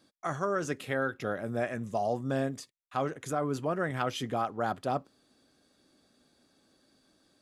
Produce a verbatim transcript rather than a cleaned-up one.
her as a character and the involvement, how, because I was wondering how she got wrapped up